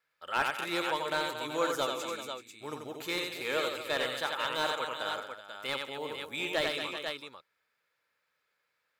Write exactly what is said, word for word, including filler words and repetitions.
राष्ट्रीय पंगडांत निवड जावची म्हूण मुखेल खेळ अधिकाऱ्यांच्या आंगार पडटा तें पळोवन वीट आयली म्हाका.